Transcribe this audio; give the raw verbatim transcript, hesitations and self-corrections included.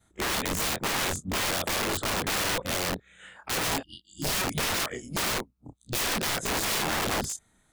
isn't exactly as the uh, first one to go, and I mean, you know, you know, John Dodson sometimes